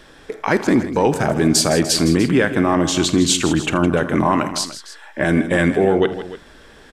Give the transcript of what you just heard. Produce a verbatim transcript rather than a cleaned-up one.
I think both have insights, and maybe economics just needs to return to economics, and and or what